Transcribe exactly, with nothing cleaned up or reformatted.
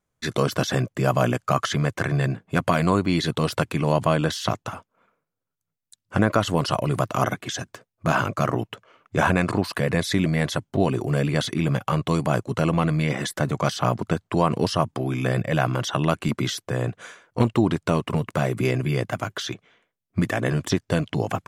viisitoista senttiä vaille kaksimetrinen ja painoi viisitoista kiloa vaille sata. Hänen kasvonsa olivat arkiset, vähän karut, ja hänen ruskeiden silmiensä puoliunelias ilme antoi vaikutelman miehestä, joka saavutettuaan osapuilleen elämänsä lakipisteen on tuudittautunut päivien vietäväksi, mitä ne nyt sitten tuovatkaan.